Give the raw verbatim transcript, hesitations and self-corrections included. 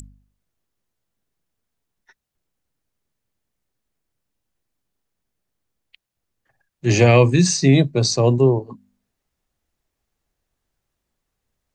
Já ouvi sim, o pessoal do.